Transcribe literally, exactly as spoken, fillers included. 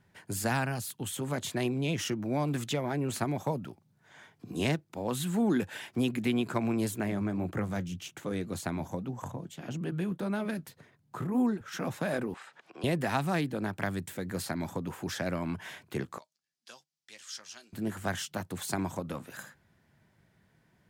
zaraz usuwać najmniejszy błąd w działaniu samochodu. Nie pozwól nigdy nikomu nieznajomemu prowadzić twojego samochodu, chociażby był to nawet król szoferów. Nie dawaj do naprawy twojego samochodu fuszerom, tylko do pierwszorzędnych warsztatów samochodowych.